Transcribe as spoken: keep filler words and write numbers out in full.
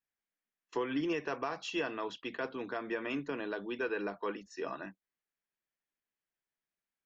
Follini e Tabacci hanno auspicato un cambiamento nella guida della coalizione.